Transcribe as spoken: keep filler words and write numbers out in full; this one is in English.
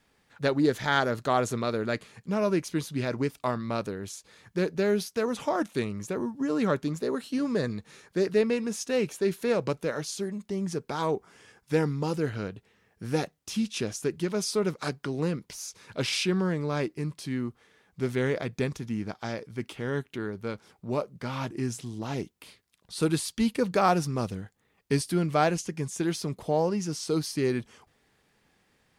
that we have had of God as a mother, like not all the experiences we had with our mothers. There, there's there was hard things. There were really hard things. They were human. They they made mistakes. They failed. But there are certain things about their motherhood that teach us, that give us sort of a glimpse, a shimmering light into the very identity, the the character, the what God is like. So to speak of God as mother is to invite us to consider some qualities associated